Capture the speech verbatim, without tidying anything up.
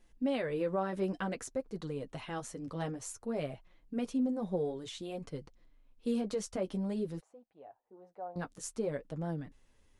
Mary, arriving unexpectedly at the house in Glamis Square, met him in the hall as she entered. He had just taken leave of Sepia, who was going up the stair at the moment.